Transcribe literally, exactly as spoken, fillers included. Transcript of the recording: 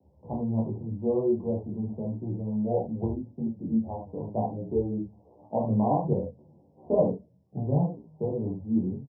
coming out with some very aggressive incentives and what we think the impact of that will be on the market. So, without further ado,